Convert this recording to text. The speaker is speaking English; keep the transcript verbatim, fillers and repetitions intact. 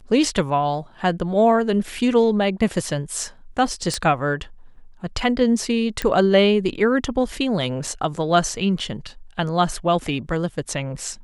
Least of all had the more than feudal magnificence, thus discovered, a tendency to allay the irritable feelings of the less ancient and less wealthy Berlifitzings.